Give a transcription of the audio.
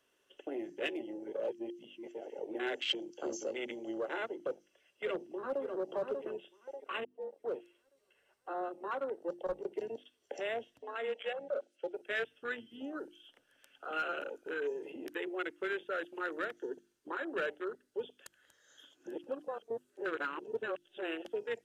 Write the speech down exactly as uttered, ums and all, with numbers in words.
plain venue as if uh, an action kind of meeting we were having. But, you know, moderate Republicans, I work with. Uh, moderate Republicans passed my agenda for the past three years. Uh, uh, they want to criticize my record. My record was, there's no possible without saying, so they